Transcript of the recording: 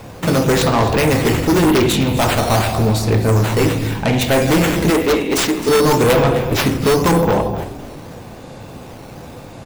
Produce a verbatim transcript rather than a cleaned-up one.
No personal trainer, fez tudo direitinho, passo a passo que eu mostrei para vocês. A gente vai descrever esse cronograma, esse protocolo.